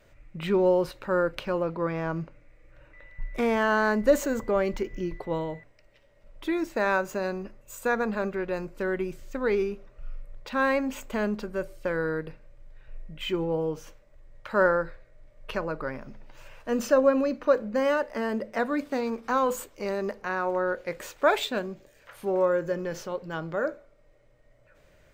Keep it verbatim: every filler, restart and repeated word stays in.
joules per kilogram. And this is going to equal two thousand seven hundred thirty-three times ten to the third joules per kilogram. And so when we put that and everything else in our expression for the Nusselt number,